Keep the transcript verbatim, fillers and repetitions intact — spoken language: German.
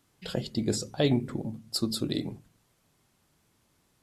trächtiges Eigentum zuzulegen.